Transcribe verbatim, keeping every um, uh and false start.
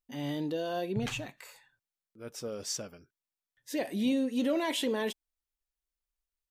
and uh, give me a check. That's a seven. So yeah, you, you don't actually manage